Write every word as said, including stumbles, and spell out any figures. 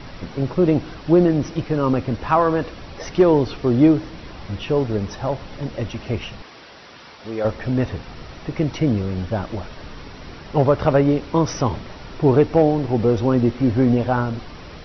including women's economic empowerment, skills for youth, and children's health and education. We are committed to continuing that work. On va travailler ensemble pour répondre aux besoins des plus vulnérables